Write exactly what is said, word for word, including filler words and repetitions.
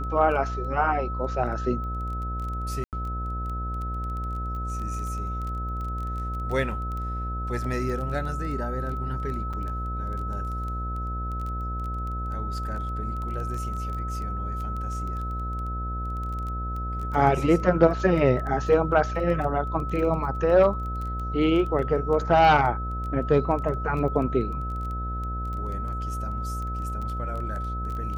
toda la ciudad y cosas así. Sí. Sí, sí, sí. Bueno, pues me dieron ganas de ir a ver alguna película, la verdad. A buscar películas de ciencia ficción o de fantasía. Ah, listo, entonces ha sido un placer hablar contigo, Mateo, y cualquier cosa me estoy contactando contigo. Bueno, aquí estamos, aquí estamos para hablar de películas.